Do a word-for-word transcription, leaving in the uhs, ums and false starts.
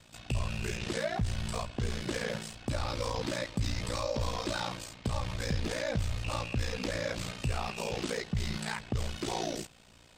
Up in here, up in here, y'all gon' make me go all out. Up in here, up in here, y'all gon' make me act a fool.